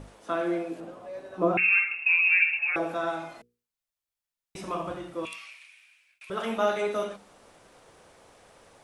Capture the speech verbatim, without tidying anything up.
sa aming mga ka sa mga kapatid ko. Malaking bagay ito.